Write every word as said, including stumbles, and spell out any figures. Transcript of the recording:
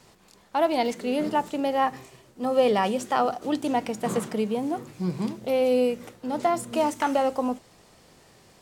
Ahora bien, al escribir la primera novela y esta última que estás escribiendo, uh-huh. eh, ¿notas que has cambiado como